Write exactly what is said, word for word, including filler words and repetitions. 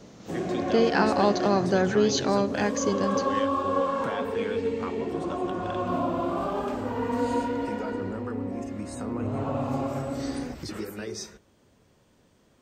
They are out of the reach of accident.